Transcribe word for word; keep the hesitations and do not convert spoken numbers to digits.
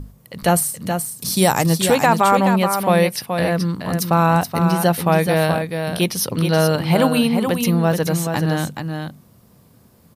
dass, dass hier eine hier Triggerwarnung Trigger jetzt folgt. Jetzt folgt ähm, und, zwar und zwar in dieser Folge, in dieser Folge geht es um, geht es um Halloween, Halloween, beziehungsweise das ist eine, eine